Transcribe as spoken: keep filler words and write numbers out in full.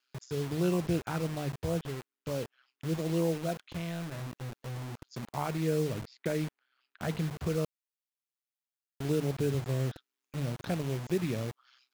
It's a little bit out of my budget, but with a little webcam and, and, and some audio like Skype, I can put up a little bit of a, you know, kind of a video